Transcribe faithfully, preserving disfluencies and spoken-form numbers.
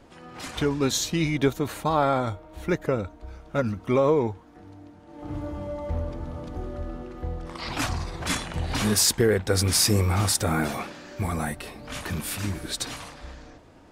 till the seed of the fire flicker and glow. This spirit doesn't seem hostile, more like confused.